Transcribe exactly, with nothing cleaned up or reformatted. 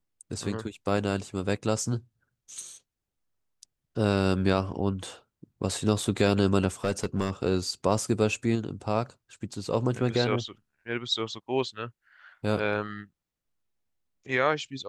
Deswegen Mhm. tue ich Beine eigentlich mal weglassen. Ähm, ja, und was ich noch so gerne in meiner Freizeit mache, ist Basketball spielen im Park. Spielst du das auch Ja, du manchmal bist ja auch gerne? so, ja, du bist ja auch so groß, ne? Ja. Ähm, ja, ich spiele